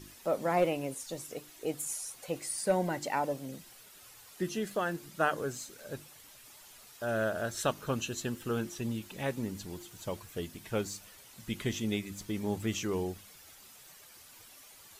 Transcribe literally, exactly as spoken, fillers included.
but writing is just, it it's, takes so much out of me. Did you find that was a, a, a subconscious influence in you heading in towards photography because because you needed to be more visual?